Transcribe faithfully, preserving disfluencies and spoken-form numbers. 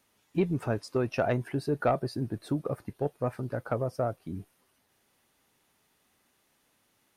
Ebenfalls deutsche Einflüsse gab es in Bezug auf die Bordwaffen der Kawasaki.